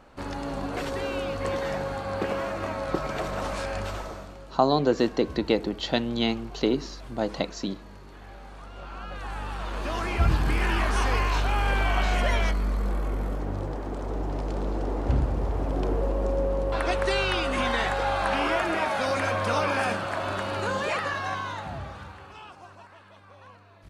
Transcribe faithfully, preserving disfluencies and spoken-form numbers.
How long does it take to get to Chen Yang Place by taxi?